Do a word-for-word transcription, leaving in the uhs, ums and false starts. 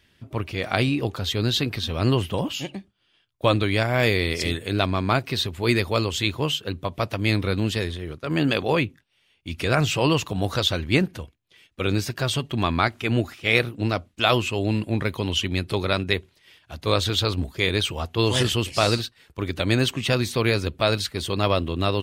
Porque hay ocasiones en que se van los dos. Cuando ya eh, sí. el, la mamá que se fue y dejó a los hijos, el papá también renuncia y dice, yo también me voy. Y quedan solos como hojas al viento. Pero en este caso, tu mamá, qué mujer, un aplauso, un, un reconocimiento grande a todas esas mujeres o a todos Fuertes. esos padres, porque también he escuchado historias de padres que son abandonados